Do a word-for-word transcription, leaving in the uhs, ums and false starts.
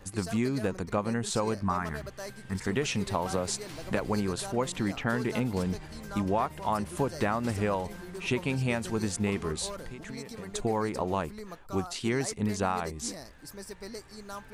the view that the governor so admired, and tradition tells us that when he was forced to return to England, he walked on foot down the hill, shaking hands with his neighbors, Patriot and Tory alike, with tears in his eyes.